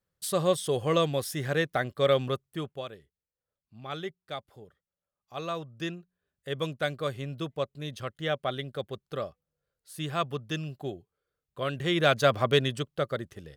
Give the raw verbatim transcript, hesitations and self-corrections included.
ଶହ ଷୋହଳ ମସିହାରେ ତାଙ୍କର ମୃତ୍ୟୁ ପରେ, ମାଲିକ୍ କାଫୁର୍, ଆଲାଉଦ୍ଦିନ୍ ଏବଂ ତାଙ୍କ ହିନ୍ଦୁ ପତ୍ନୀ ଝଟ୍ୟାପାଲିଙ୍କ ପୁତ୍ର ଶିହାବୁଦ୍ଦିନ୍‌ଙ୍କୁ କଣ୍ଢେଇ ରାଜା ଭାବେ ନିଯୁକ୍ତ କରିଥିଲେ ।